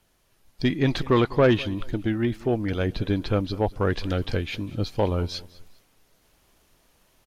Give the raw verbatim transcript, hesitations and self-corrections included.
The integral equation can be reformulated in terms of operator notation as follows.